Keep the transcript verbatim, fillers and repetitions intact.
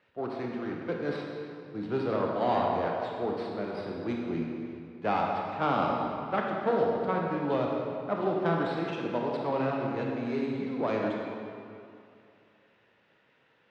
Sports injury and fitness, please visit our blog at sports medicine weekly dot com. Doctor Cole, time to uh, have a little conversation about what's going on in the N B A U. I understand